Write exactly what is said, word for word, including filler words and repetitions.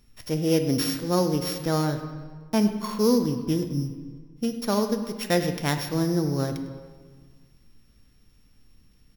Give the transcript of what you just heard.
after he had been slowly starved and cruelly beaten, he told of the treasure castle in the wood.